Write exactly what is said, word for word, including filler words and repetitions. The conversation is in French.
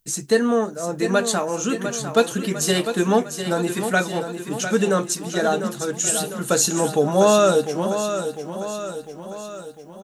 C'est tellement un des matchs à enjeu que tu ne peux pas truquer directement d'un effet flagrant. Mais tu peux donner un petit billet à l'arbitre, tu sais plus facilement pour moi, tu vois.